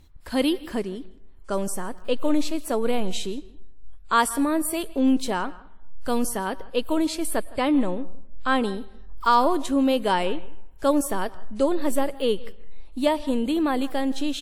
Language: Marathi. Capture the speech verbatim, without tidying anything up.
खरी खरी कंसात एकोणीसशे चौऱ्याऐंशी, आसमान से ऊंचा कंसात एकोणीसशे सत्त्याण्णव आणि आओ झूमे गाये कंसात दोन हजार एक या हिंदी मालिकांची